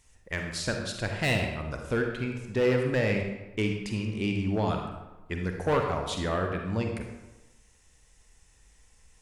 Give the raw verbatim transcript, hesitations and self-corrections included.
and sentenced to hang on the thirteenth day of May, eighteen eighty-one, in the courthouse yard in Lincoln.